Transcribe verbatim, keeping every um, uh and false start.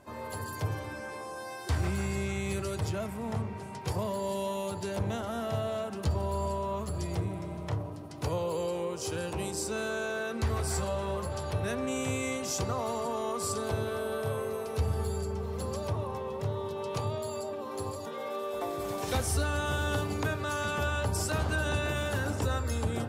پیر و جوون خادم اربابی، عاشقی سن و سال نمیشناسه، قسم به مقصد زمین